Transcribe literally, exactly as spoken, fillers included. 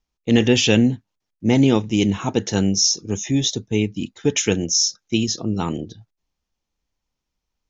In addition, many of the inhabitants refused to pay the quitrents fees on land.